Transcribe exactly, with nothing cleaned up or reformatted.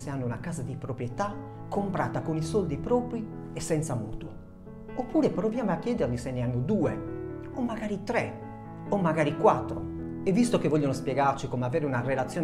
se hanno una casa di proprietà comprata con i soldi propri e senza mutuo. Oppure proviamo a chiedergli se ne hanno due, o magari tre, o magari quattro. E visto che vogliono spiegarci come avere una relazione